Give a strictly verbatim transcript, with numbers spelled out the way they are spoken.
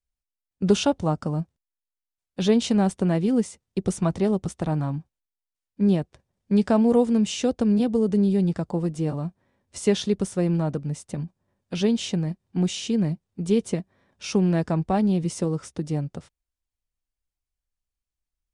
Душа плакала. Женщина остановилась и посмотрела по сторонам. Нет, никому ровным счетом не было до нее никакого дела, все шли по своим надобностям. Женщины, мужчины, дети, шумная компания веселых студентов.